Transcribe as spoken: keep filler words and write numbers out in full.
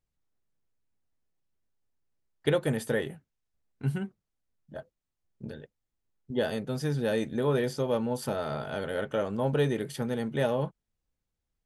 Creo que en estrella. Ujú. Ya, dale. Ya, entonces ya, y luego de eso vamos a agregar, claro, nombre, dirección del empleado.